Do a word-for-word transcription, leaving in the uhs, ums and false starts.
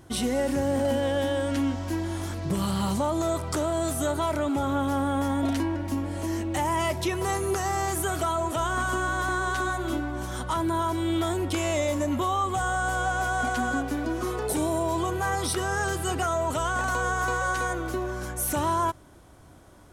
Жерім балалық қызық арман, әкемнің ізі қалған, анамның келін болып, қолынан жүзік алған.